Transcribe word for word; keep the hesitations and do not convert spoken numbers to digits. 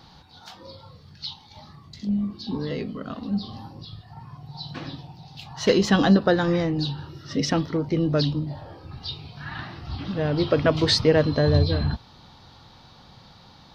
Kulay brown. Sa isang ano pa lang yan. Sa isang protein bag. Grabe, pag nabustiran talaga.